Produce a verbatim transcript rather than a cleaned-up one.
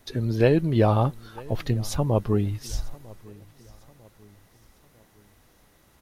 im selben Jahr auf dem Summer Breeze.